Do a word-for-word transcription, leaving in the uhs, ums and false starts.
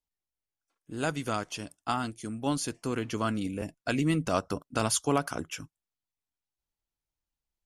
La Vivace ha anche un buon settore giovanile alimentato dalla scuola calcio.